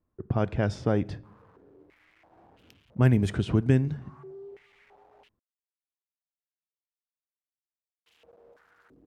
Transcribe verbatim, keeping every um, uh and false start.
your podcast site. My name is Chris Woodman.